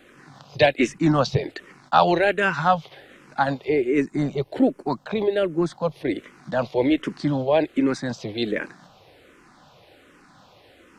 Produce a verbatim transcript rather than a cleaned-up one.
that is innocent. I would rather have an, a, a, a crook or criminal go scot-free than for me to kill one innocent civilian.